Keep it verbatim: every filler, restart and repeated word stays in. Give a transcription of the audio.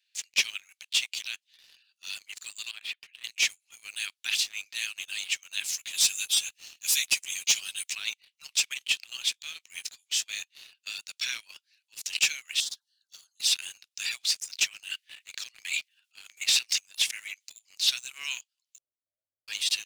from China in particular. Um, you've got the likes of Prudential, who are now battening down in Asia and Africa, so that's uh, effectively a China play, not to mention the likes of Burberry, of course, where uh, the power of the tourists uh, and the health of the China economy um, is something that's very important. So there are ways to